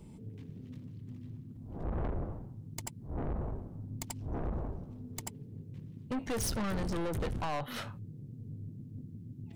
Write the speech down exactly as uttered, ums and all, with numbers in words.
I think this one is a little bit off.